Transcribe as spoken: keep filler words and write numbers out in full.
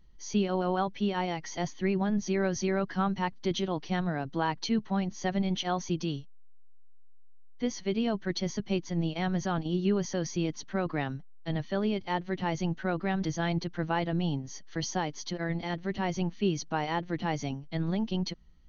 COOLPIX S three one zero zero Compact Digital Camera Black two point seven inch L C D. This video participates in the Amazon E U Associates Program, an affiliate advertising program designed to provide a means for sites to earn advertising fees by advertising and linking to